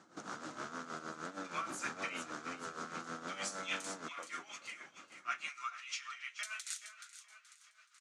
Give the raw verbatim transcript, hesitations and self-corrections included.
двадцать три. То есть нет маркировки. один, два, три, четыре, пять.